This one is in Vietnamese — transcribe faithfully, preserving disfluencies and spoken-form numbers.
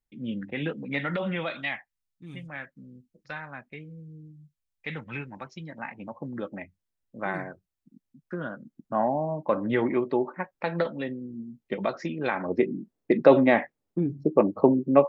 nhìn cái lượng bệnh nhân nó đông như vậy nha, Ừ. nhưng mà ừ, thực ra là cái cái đồng lương mà bác sĩ nhận lại thì nó không được này, và Ừ. tức là nó còn nhiều yếu tố khác tác động lên kiểu bác sĩ làm ở viện viện công nha, Ừ. chứ còn không nó